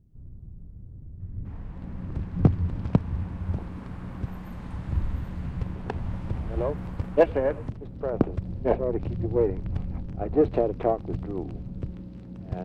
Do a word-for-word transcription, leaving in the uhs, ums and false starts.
Hello? Yes, Ed. Mister Preston. Yes. Sorry to keep you waiting. I just had a talk with Drew. And